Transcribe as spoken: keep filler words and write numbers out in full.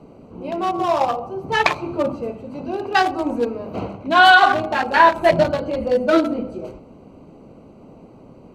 Nie, mamo, zostawcie kocie, przecież do jutra zdążymy. No, wy tak zawsze to do ciebie zdążycie.